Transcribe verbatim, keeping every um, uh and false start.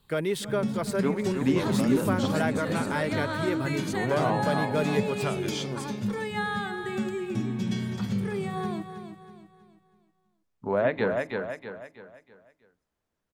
कनिष्क कसरी उनको स्तूपमा खडा गर्न आएका थिए भनी वर्णन पनि गरिएको छ। Wagger.